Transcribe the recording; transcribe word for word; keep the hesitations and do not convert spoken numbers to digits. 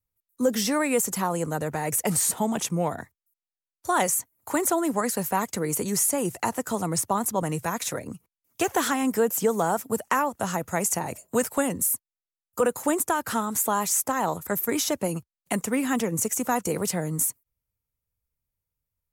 luxurious Italian leather bags, and so much more. Plus, Quince only works with factories that use safe, ethical, and responsible manufacturing. Get the high-end goods you'll love without the high price tag with Quince. Go to quince.com slash style for free shipping and three sixty-five day returns.